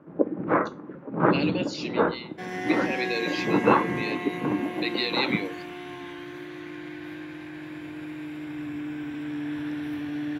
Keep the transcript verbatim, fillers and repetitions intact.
معلوم است چی میگی؟ میفهمی داری چی به زبان میاری؟ به گریه میفتی.